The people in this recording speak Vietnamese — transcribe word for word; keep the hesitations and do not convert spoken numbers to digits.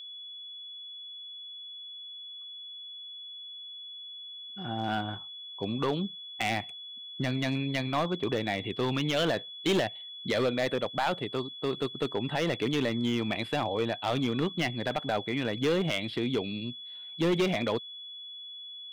À, cũng đúng. À, nhân nhân nhân nói với chủ đề này thì tôi mới nhớ là, ý là dạo gần đây tôi đọc báo thì tôi tôi tôi tôi cũng thấy là kiểu như là nhiều mạng xã hội là ở nhiều nước nha, người ta bắt đầu kiểu như là giới hạn sử dụng, giới giới hạn độ